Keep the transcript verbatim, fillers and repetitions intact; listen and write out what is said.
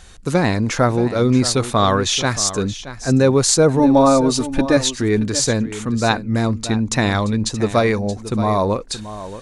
The van travelled only so far as Shaston, and there were several miles of pedestrian descent from that mountain town into the Vale to Marlott.